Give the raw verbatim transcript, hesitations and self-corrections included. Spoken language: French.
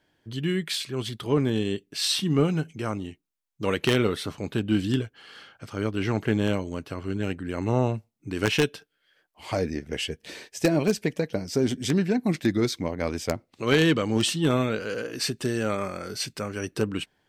Guy Lux, Léon Zitrone et Simone Garnier, dans laquelle s'affrontaient deux villes à travers des jeux en plein air où intervenaient régulièrement des vachettes. Ah, des vachettes. C'était un vrai spectacle, hein. Ça, j'aimais bien quand j'étais gosse, moi, regarder ça. Oui, bah moi aussi, hein. C'était un, c'était un véritable